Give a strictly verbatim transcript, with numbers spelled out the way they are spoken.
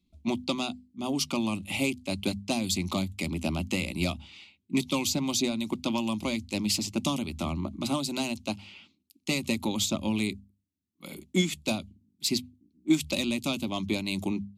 mutta mä, mä uskallan heittäytyä täysin kaikkeen, mitä mä teen. Ja nyt on ollut semmoisia niin kuin tavallaan projekteja, missä sitä tarvitaan. Mä, mä sanoisin näin, että T T K:ssa oli yhtä, siis yhtä ellei taitavampia niin kuin